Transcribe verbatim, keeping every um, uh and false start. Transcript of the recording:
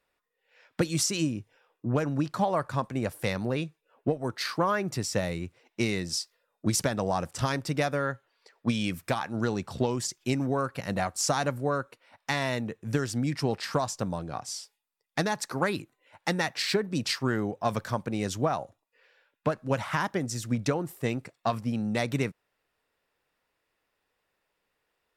But you see, when we call our company a family, what we're trying to say is we spend a lot of time together, we've gotten really close in work and outside of work, and there's mutual trust among us. And that's great. And that should be true of a company as well. But what happens is we don't think of the negative